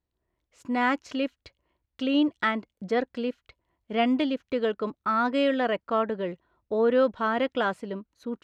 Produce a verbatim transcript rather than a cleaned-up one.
Snatch lift, clean and jerk lift, രണ്ട് ലിഫ്റ്റുകൾക്കും ആകെയുള്ള റെക്കോർഡുകൾ ഓരോ ഭാര ക്ലാസിലും സൂക്ഷിച്ചിരിക്കുന്നു.